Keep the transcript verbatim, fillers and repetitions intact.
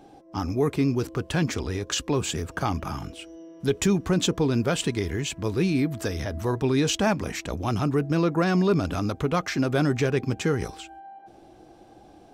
on working with potentially explosive compounds. The two principal investigators believed they had verbally established a one hundred milligram limit on the production of energetic materials.